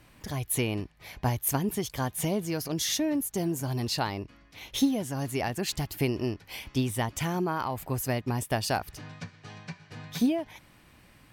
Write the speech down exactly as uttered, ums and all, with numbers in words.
dreizehn. Bei zwanzig Grad Celsius und schönstem Sonnenschein. Hier soll sie also stattfinden, die Saitama Aufgussweltmeisterschaft. Hier